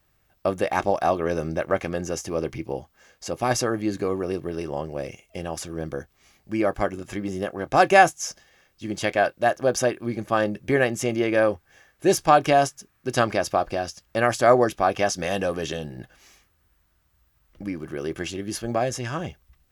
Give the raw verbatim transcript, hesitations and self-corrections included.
of the Apple algorithm that recommends us to other people. So five-star reviews go a really, really long way. And also remember, we are part of the three B Z Network of podcasts. You can check out that website. We can find Beer Night in San Diego, this podcast, the Tomcast podcast, and our Star Wars podcast, Mandovision. We would really appreciate if you swing by and say hi.